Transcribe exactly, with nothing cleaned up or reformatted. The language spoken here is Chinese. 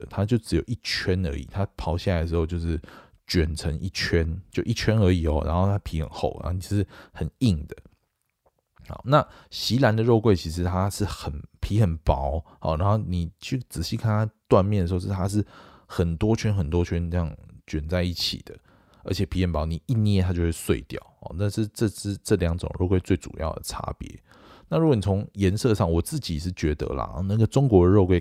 它就只有一圈而已，它刨下来的时候就是卷成一圈，就一圈而已哦。然后它皮很厚，然后是很硬的。好，那席兰的肉桂其实它是很皮很薄，好，然后你去仔细看它断面的时候，是它是很多圈很多圈这样卷在一起的，而且皮很薄，你一捏它就会碎掉。哦，那是这是这两种肉桂最主要的差别。那如果你从颜色上，我自己是觉得啦，那个中国的肉桂